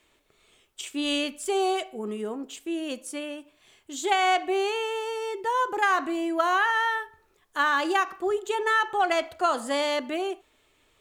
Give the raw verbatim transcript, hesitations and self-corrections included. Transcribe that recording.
Ćwicy, unią ćwicy, żeby dobra była, a jak pójdzie na poletko, żeby